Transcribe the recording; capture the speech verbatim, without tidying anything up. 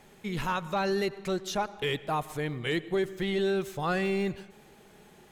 We have a little chat, it often make we feel fine.